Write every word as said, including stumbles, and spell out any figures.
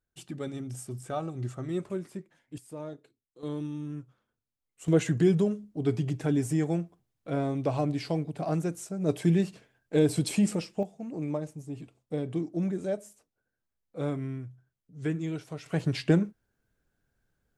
Ich übernehme das Soziale und die Familienpolitik. Ich sage ähm, zum Beispiel Bildung oder Digitalisierung. Ähm, da haben die schon gute Ansätze. Natürlich, äh, es wird viel versprochen und meistens nicht äh, du- umgesetzt. Ähm, wenn ihre Versprechen stimmen.